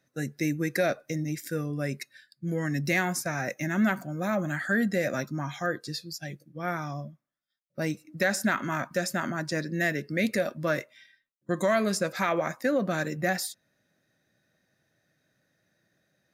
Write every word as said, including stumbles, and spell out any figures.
like they wake up and they feel like more on the downside. And I'm not gonna lie, when I heard that, like my heart just was like, wow, like that's not my, that's not my genetic makeup. But regardless of how I feel about it, that's